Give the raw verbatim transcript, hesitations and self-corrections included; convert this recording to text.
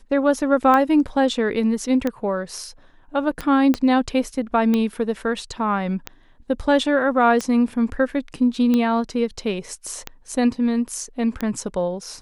There was a reviving pleasure in this intercourse, of a kind now tasted by me for the first time, the pleasure arising from perfect congeniality of tastes, sentiments, and principles.